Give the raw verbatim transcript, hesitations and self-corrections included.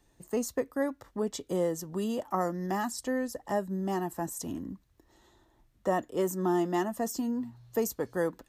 Facebook group, which is We Are Masters of Manifesting. That is my manifesting Facebook group,